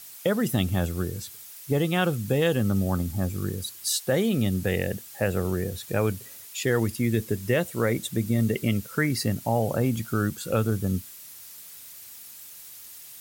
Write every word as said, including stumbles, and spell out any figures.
Everything has risk. Getting out of bed in the morning has risk. Staying in bed has a risk. I would share with you that the death rates begin to increase in all age groups other than